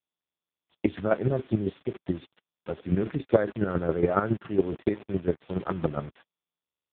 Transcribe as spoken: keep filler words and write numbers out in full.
Ich war immer ziemlich skeptisch, was die Möglichkeiten einer realen Prioritätensetzung anbelangt.